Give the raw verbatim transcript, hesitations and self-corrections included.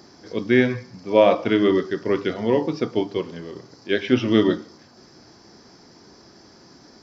один, два, три вивихи протягом року – це повторні вивихи. Якщо ж вивих